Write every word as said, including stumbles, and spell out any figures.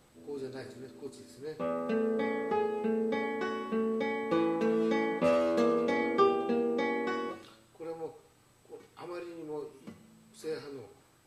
こうじゃないですね、こっちですね。これもあまりにも正反応